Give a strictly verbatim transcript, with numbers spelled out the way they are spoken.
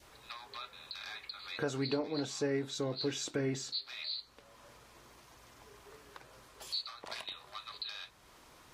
because we don't want to save, so I'll push space.